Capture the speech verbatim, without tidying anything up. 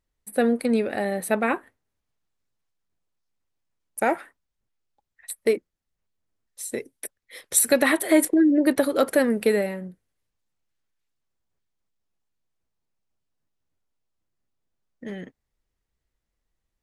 حاسة ممكن يبقى سبعة. صح. حسيت. حسيت. بس كنت حاسة الهيدفون ممكن تاخد اكتر من كده يعني. مم.